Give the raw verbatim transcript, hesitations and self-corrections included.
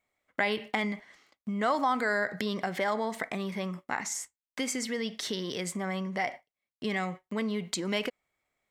right? And no longer being available for anything less. This is really key, is knowing that, you know, when you do make